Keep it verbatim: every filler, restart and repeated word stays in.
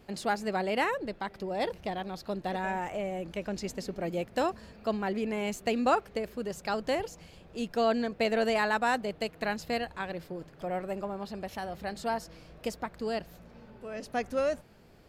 Françoise de Valera, de Pack to Earth, que ahora nos contará eh, en qué consiste su proyecto, con Malvine Steinbock, de Food Scouters, y con Pedro de Álava, de Tech Transfer AgriFood. Por orden, como hemos empezado. Françoise, ¿qué es Pack to Earth? Pues Pack to Earth